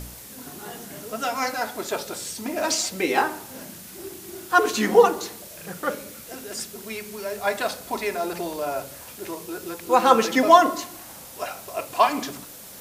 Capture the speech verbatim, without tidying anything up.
Well, that, that was just a smear. A smear? How much do you want? we, we, I just put in a little... Uh, little, little well, how much do you want? Well, a pint of